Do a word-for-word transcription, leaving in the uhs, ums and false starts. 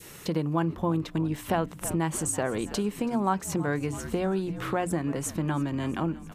At one point when you felt it's necessary. Do you think in Luxembourg is very present this phenomenon,